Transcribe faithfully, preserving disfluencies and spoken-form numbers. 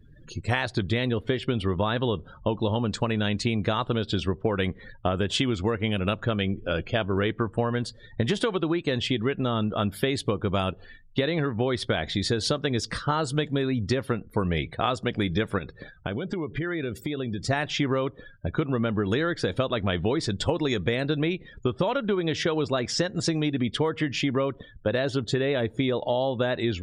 cast of Daniel Fishman's revival of Oklahoman twenty nineteen. Gothamist is reporting uh, that she was working on an upcoming uh, cabaret performance. And just over the weekend, she had written on, on Facebook about getting her voice back. She says, something is cosmically different for me, cosmically different. I went through a period of feeling detached, she wrote. I couldn't remember lyrics. I felt like my voice had totally abandoned me. The thought of doing a show was like sentencing me to be tortured, she wrote. But as of today, I feel all that is